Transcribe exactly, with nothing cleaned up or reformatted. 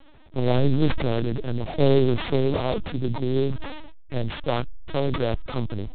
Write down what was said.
The line was gutted and the hole was sold out to the Gould and Stock Telegraph Company.